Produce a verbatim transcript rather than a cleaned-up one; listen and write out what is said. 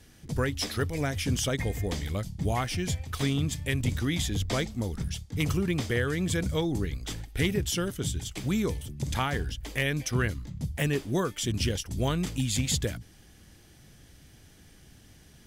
Brake's triple action cycle formula washes, cleans, and degreases bike motors, including bearings and O-rings, painted surfaces, wheels, tires, and trim. And it works in just one easy step.